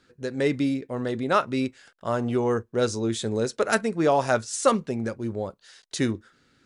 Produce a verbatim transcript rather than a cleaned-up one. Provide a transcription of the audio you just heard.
that may be or maybe not be on your resolution list. But I think we all have something that we want to